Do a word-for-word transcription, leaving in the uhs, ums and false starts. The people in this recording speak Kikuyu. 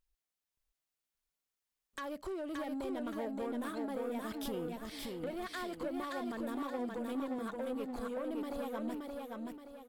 Agikuyu riria mena magongona mariaga kĩĩ riria agikuyu magomana magongona-inĩ ma ũgĩkũyũ nĩ mariaga